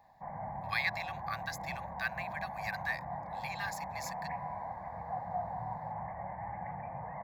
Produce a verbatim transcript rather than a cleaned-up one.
வயதிலும் அந்தஸ்திலும் தன்னை விட உயர்ந்த லீலா சிட்னிஸுக்கு